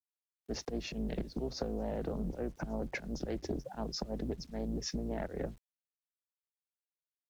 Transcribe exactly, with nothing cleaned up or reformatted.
The station is also aired on low-powered translators outside of its main listening area.